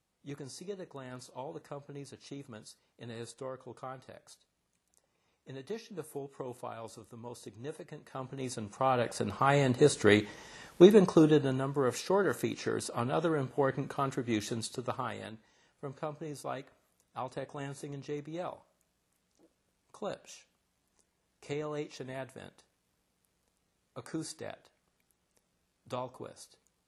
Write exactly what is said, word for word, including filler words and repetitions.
You can see at a glance all the company's achievements in a historical context. In addition to full profiles of the most significant companies and products in high-end history, we've included a number of shorter features on other important contributions to the high-end from companies like Altec Lansing and J B L, Klipsch, K L H and Advent, Acoustat, Dahlquist,